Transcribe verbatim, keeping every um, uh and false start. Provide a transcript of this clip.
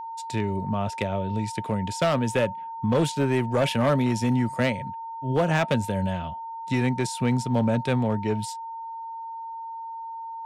to Moscow, at least according to some, is that most of the Russian army is in Ukraine. What happens there now? Do you think this swings the momentum or gives